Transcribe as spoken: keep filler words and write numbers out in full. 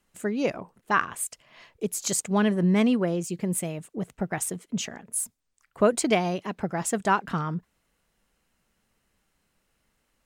for you fast. It's just one of the many ways you can save with Progressive Insurance. Quote today at progressive dot com.